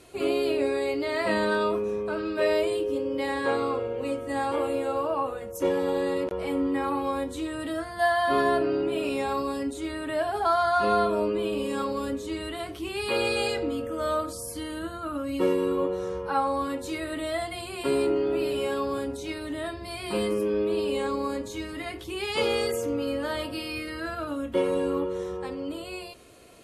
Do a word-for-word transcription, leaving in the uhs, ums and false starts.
Here and now, I'm breaking down without your touch. And I want you to love me, I want you to hold me, I want you to keep me close to you. I want you to need me, I want you to miss me, I want you to kiss me like you do.